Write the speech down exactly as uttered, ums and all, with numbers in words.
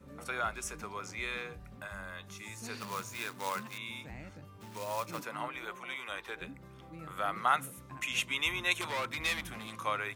افتادی بنده سه تا بازی چیز سه تا بازی واردی با تاتنهام، لیورپول و یونایتد و من پیش بینیم اینه که واردی نمیتونه این کارایی